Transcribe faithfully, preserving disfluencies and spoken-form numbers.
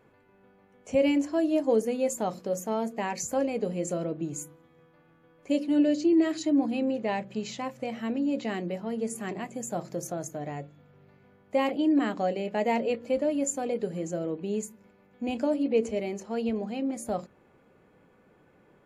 ترندهای حوزه ساخت و ساز در سال دو هزار و بیست. تکنولوژی نقش مهمی در پیشرفت همه جنبه‌های صنعت ساخت و ساز دارد. در این مقاله و در ابتدای سال دو هزار و بیست نگاهی به ترندهای مهم ساخت